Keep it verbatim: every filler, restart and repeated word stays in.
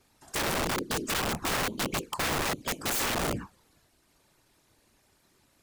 tutti i traumi di piccole e così via.